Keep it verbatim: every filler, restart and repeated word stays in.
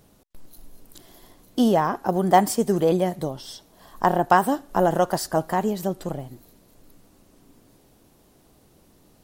Hi ha abundància d'orella d'ós, arrapada a les roques calcàries del torrent.